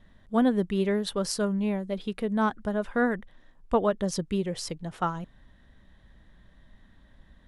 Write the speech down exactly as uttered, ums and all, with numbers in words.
One of the beaters was so near that he could not but have heard, but what does a beater signify?